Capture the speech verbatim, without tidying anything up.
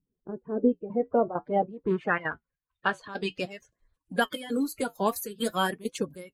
اصحاب کہف کا واقعہ بھی پیش آیا۔ اصحاب کہف دقیانوس کے خوف سے ہی غار میں چھپ گئے۔